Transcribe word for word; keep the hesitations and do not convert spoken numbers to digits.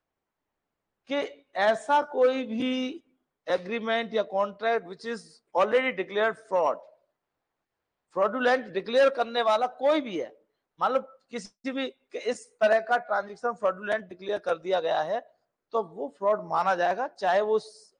कि ऐसा कोई भी एग्रीमेंट या contract which is already declared fraud, fraudulent declare करने वाला कोई भी है, मान लो किसी भी इस तरह का ट्रांजैक्शन फ्रॉडुलेंट डिक्लेयर कर दिया गया है, तो वो फ्रॉड माना जाएगा, चाहे वो